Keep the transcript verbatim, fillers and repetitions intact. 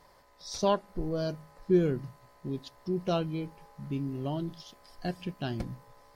Shots were paired with two targets being launched at a time.